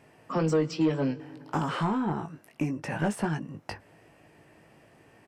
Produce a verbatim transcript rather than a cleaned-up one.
konsultieren. Aha, interessant.